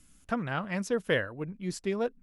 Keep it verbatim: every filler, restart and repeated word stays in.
Come now, answer fair. Wouldn't you steal it?